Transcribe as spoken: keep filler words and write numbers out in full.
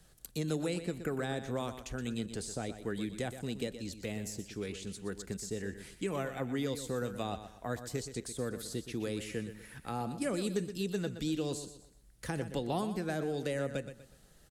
In the wake of garage rock turning into psych, where you definitely get these band situations where it's considered, you know, a, a real sort of uh, artistic sort of situation. Um, you know, even even the Beatles kind of belong to that old era, but